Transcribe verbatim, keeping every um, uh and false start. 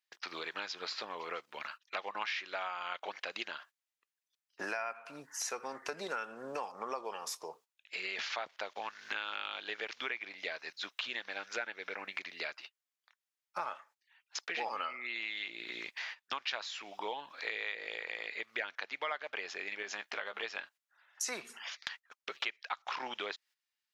Tu devo rimanere sullo stomaco, però è buona. La conosci la contadina? La pizza contadina no, non la conosco. È fatta con uh, le verdure grigliate, zucchine, melanzane, peperoni grigliati. Ah, specie buona. Di... non c'ha sugo, è... è bianca, tipo la caprese. Tieni presente la caprese? Sì. Perché a crudo è